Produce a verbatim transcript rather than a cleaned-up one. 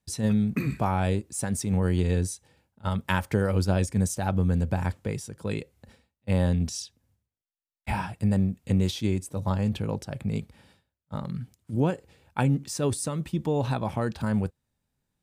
him by sensing where he is um, after Ozai is going to stab him in the back, basically. And yeah, and then initiates the lion turtle technique. Um, what I so some people have a hard time with